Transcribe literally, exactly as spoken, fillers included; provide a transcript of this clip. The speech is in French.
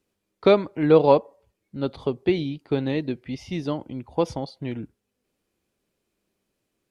Comme l'Europe, notre pays connaît depuis six ans une croissance nulle.